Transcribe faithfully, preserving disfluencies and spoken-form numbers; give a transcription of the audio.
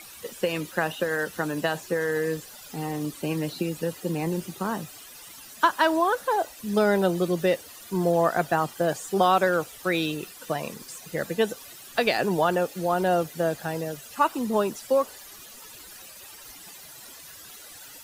same pressure from investors and same issues with demand and supply. I, I want to learn a little bit more about the slaughter-free claims here, because again, one of one of the kind of talking points for